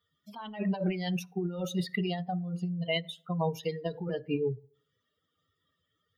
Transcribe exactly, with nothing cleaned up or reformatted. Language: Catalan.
L'ànec de brillants colors és criat a molts indrets com a ocell decoratiu.